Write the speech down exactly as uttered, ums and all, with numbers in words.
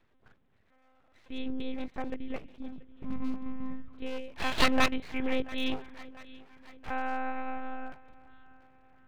Singing and somebody like him. Mm, okay, uh, I'm not discriminating. Uh,